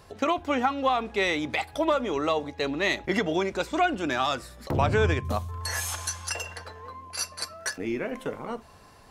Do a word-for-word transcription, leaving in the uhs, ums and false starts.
트러플 향과 함께 이 매콤함이 올라오기 때문에 이렇게 먹으니까 술안주네. 아, 마셔야 되겠다. 내 일할 줄 알아?